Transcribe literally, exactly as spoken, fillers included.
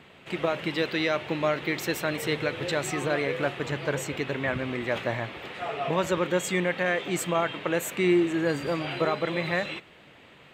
की बात की जाए तो ये आपको मार्केट से आसानी से एक लाख पचासी हज़ार या एक लाख पचहत्तर अस्सी के दरमियान में मिल जाता है। बहुत ज़बरदस्त यूनिट है, ई स्मार्ट प्लस की बराबर में है।